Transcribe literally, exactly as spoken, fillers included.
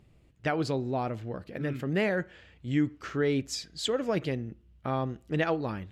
that was a lot of work. And then mm. from there, you create sort of like an, um, an outline